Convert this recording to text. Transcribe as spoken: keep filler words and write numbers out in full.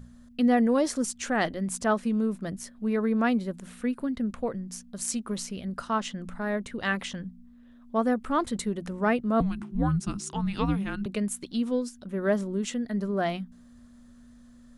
In their noiseless tread and stealthy movements, we are reminded of the frequent importance of secrecy and caution prior to action, while their promptitude at the right moment warns us, on the other hand, against the evils of irresolution and delay.